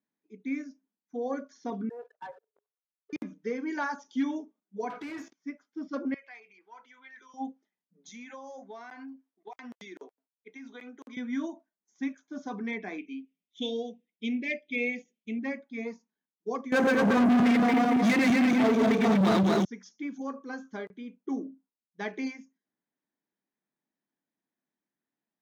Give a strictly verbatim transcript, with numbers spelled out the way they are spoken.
It is fourth subnet I D. If they will ask you what is sixth subnet I D, what you will do? zero one one zero. It is going to give you sixth subnet I D. So in that case, in that case, what you have to do? sixty-four plus thirty-two. That is